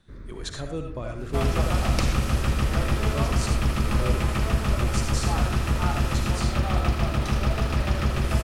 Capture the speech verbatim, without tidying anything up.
It was covered by a little